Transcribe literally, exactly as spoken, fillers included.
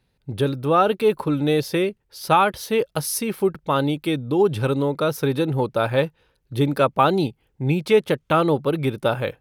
जलद्वार के खुलने से साठ से अस्सी फुट पानी के दो झरनों का सृजन होता है जिनका पानी नीचे चट्टानों पर गिरता है।